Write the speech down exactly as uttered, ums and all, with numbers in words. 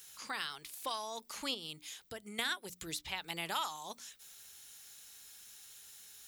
crowned fall queen, but not with Bruce Patman at all.